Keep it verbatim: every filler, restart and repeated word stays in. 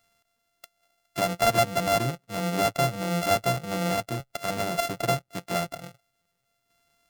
L'encàrrec d'anari, mandioca, mongeta, moniato, canya de sucre i plàtan.